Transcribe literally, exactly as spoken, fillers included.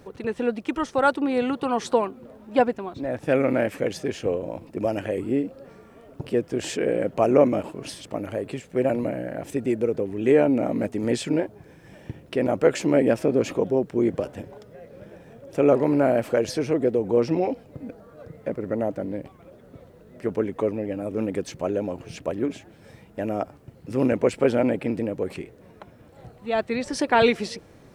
Την εθελοντική προσφορά του Μιελού των Οστών. Για πείτε μας. Ναι, θέλω να ευχαριστήσω την Παναχαϊκή και τους ε, παλόμαχους της Παναχαϊκής που πήραν με αυτή την πρωτοβουλία να με τιμήσουν και να παίξουμε για αυτό το σκοπό που είπατε. Θέλω ακόμη να ευχαριστήσω και τον κόσμο. Έπρεπε να ήταν πιο πολύ κόσμο για να δουν και τους παλέμαχους τους παλιούς, για να δουν πώς παίζανε εκείνη την εποχή. Διατηρήστε σε καλή φυσική